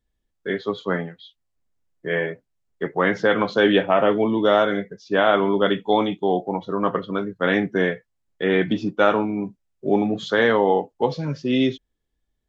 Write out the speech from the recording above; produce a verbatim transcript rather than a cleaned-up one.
de esos sueños, que, que pueden ser, no sé, viajar a algún lugar en especial, un lugar icónico, o conocer a una persona diferente, eh, visitar un, un museo, cosas así